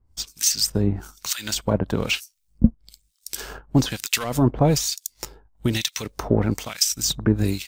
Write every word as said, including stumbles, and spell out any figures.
This is the cleanest way to do it. Once we have the driver in place, we need to put a port in place. This will be the